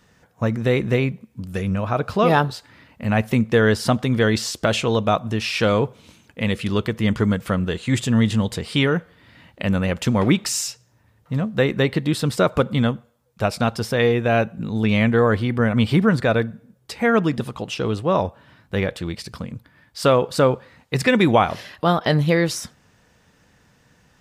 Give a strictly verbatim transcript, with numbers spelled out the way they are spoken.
Like they they they know how to close. Yeah. And I think there is something very special about this show. And if you look at the improvement from the Houston regional to here, and then they have two more weeks, you know, they, they could do some stuff. But, you know, that's not to say that Leander or Hebron, I mean, Hebron's got a terribly difficult show as well. They got two weeks to clean. So so it's going to be wild. Well, and here's